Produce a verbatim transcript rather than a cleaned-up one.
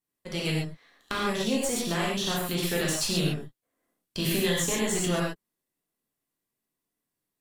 Dingen, engagiert sich leidenschaftlich für das Team. Die finanzielle Situation